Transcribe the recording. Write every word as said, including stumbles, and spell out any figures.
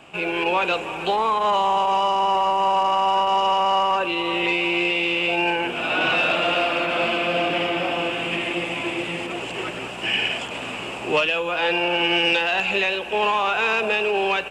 ولا الضالين. ولو أن أهل القرى آمنوا